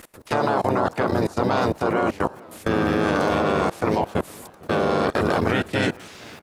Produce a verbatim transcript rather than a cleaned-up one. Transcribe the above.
كان هناك من زمان تراجع في في الموقف الأمريكي